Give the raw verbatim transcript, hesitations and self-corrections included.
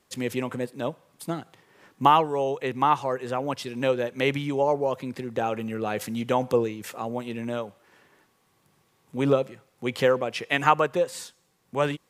to me if you don't commit. No, it's not. My role in my heart is I want you to know that maybe you are walking through doubt in your life and you don't believe. I want you to know we love you. We care about you. And how about this? Whether